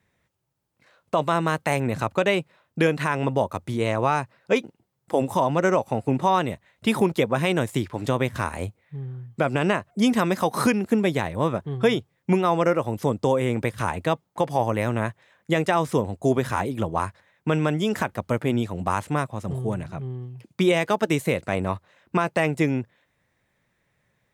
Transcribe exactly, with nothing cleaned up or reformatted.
ต่อมามาแตงเนี่ยครับก็ได้เดินทางมาบอกกับปีแอร์ว่าเอ้ยผมขอมรดกของคุณพ่อเนี่ยที่คุณเก็บไว้ให้หน่อยสิผมจะเอาไปขายแบบนั้นน่ะยิ่งทำให้เขาขึ้นขึ้นไปใหญ่ว่าแบบเฮ้ยมึงเอามรดกของส่วนตัวเองไปขายก็ก็พอแล้วนะยังจะเอาส่วนของกูไปขายอีกเหรอวะมันมันยิ่งขัดกับประเพณีของบาสมากพอสมควรนะครับปีแอร์ก็ปฏิเสธไปเนาะมาแตงจึง